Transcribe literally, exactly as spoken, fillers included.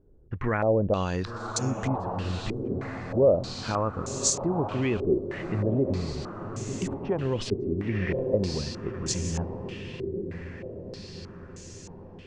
The brow and eyes, so beautiful in picture, were, however, still agreeable in the living room. If generosity lingered anywhere, it was in them.